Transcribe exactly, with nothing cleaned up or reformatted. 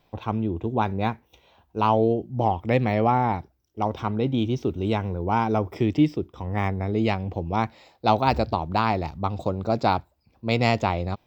ทำอยู่ทุกวันเนี้ยเราบอกได้ไหมว่าเราทำได้ดีที่สุดหรือยังหรือว่าเราคือที่สุดของงานนั้นหรือยังผมว่าเราก็อาจจะตอบได้แหละบางคนก็จะไม่แน่ใจนะ